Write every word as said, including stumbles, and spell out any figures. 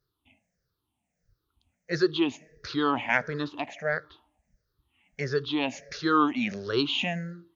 Is it just pure happiness extract? Is it just pure elation?